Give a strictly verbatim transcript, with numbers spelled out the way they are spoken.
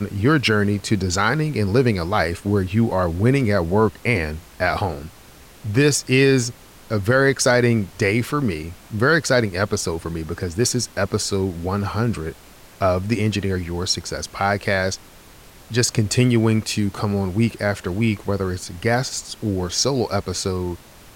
your journey to designing and living a life where you are winning at work and at home. This is a very exciting day for me, very exciting episode for me, because this is episode one hundred of the Engineer Your Success podcast. Just continuing to come on week after week, whether it's guests or solo episode,